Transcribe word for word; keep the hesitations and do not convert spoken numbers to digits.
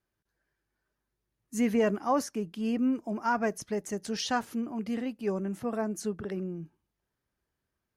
Sie werden ausgegeben, um Arbeitsplätze zu schaffen und die Regionen voranzubringen.